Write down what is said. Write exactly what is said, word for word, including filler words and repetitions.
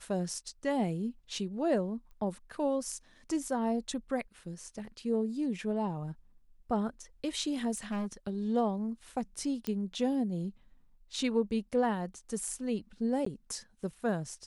first day, she will, of course, desire to breakfast at your usual hour. But if she has had a long, fatiguing journey, she will be glad to sleep late the first